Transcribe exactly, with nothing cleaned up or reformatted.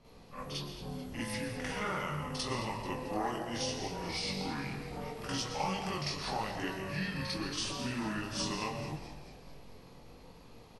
If you can, turn up the brightness on your screen, because I'm going to try and get you to experience an